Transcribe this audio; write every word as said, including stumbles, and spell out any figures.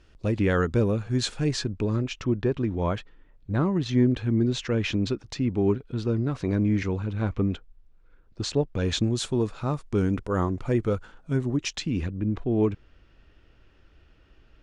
Lady Arabella, whose face had blanched to a deadly white, now resumed her ministrations at the tea-board as though nothing unusual had happened. The slop-basin was full of half-burned brown paper, over which tea had been poured.